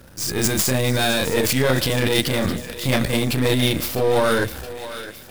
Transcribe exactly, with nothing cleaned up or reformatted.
Is it saying that if you have a candidate cam- campaign committee for